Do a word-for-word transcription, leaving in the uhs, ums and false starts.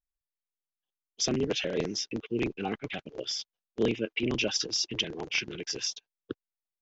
Some libertarians, including anarcho-capitalists, believe that penal justice in general should not exist.